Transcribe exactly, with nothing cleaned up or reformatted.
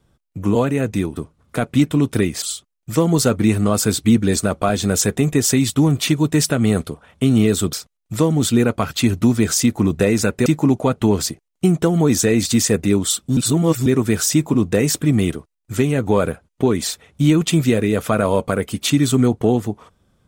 Glória a Deus. Capítulo três. Vamos abrir nossas Bíblias na página setenta e seis do Antigo Testamento, em Êxodo. Vamos ler a partir do versículo dez até o versículo quatorze. Então Moisés disse a Deus, vamos ler o versículo dez primeiro. Vem agora, pois, e eu te enviarei a Faraó para que tires o meu povo,